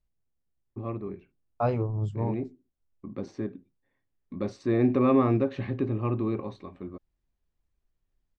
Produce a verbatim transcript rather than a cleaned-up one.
الهاردوير. ايوه مظبوط. فاهمني؟ بس بس انت بقى ما عندكش حتة الهاردوير اصلا في البلد.